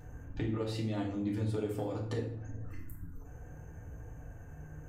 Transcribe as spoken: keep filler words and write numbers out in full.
per i prossimi anni, un difensore forte.